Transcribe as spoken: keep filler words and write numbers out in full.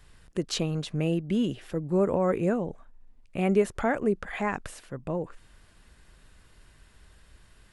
The change may be for good or ill, and is partly perhaps for both.